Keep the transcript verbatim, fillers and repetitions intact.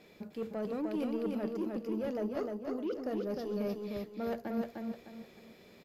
के पदों के लिए भर्ती प्रक्रिया लगभग पूरी कर रखी है, मगर